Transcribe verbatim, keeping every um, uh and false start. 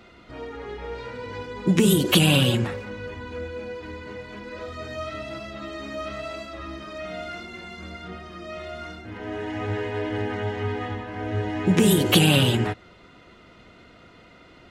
B game. B game.